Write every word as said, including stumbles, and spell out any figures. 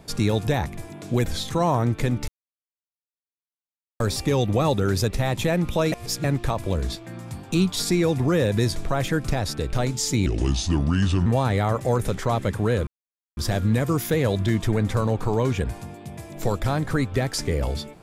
steel deck with strong containment. Our skilled welders attach end plates and couplers. Each sealed rib is pressure tested. Tight seal is the reason why our orthotropic ribs have never failed due to internal corrosion. For concrete deck scales,